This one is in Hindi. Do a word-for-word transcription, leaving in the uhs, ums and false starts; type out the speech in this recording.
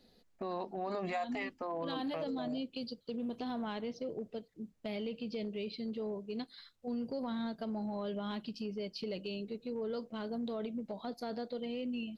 तो वो लोग जाते पुराने हैं तो वो लोग पुराने थोड़ा सा। जमाने के जितने भी मतलब हमारे से ऊपर पहले की जनरेशन जो होगी ना, उनको वहां का माहौल वहां की चीजें अच्छी लगेंगी, क्योंकि वो लोग भागम दौड़ी में बहुत ज्यादा तो रहे नहीं है।